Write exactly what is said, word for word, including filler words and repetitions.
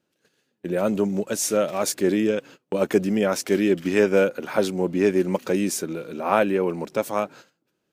اللي عندهم مؤسسة عسكرية وأكاديمية عسكرية بهذا الحجم وبهذه المقاييس العالية والمرتفعة